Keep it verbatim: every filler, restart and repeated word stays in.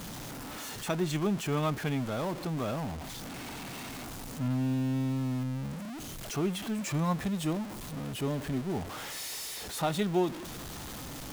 차디 집은 조용한 편인가요? 어떤가요? 음, 저희 집도 좀 조용한 편이죠. 어, 조용한 편이고 사실 뭐